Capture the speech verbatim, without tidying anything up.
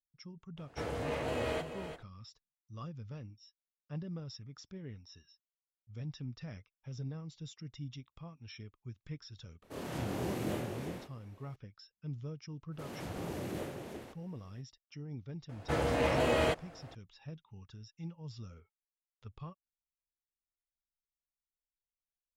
production, broadcast, live events, and immersive experiences. Ventum Tech has announced a strategic partnership with Pixotope in real-time graphics and virtual production. Formalized during Ventum Tech Pixotope's headquarters in Oslo. The part